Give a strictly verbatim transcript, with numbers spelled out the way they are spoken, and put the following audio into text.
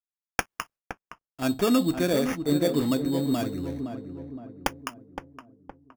Antonio Guterres en Gurumati Margule.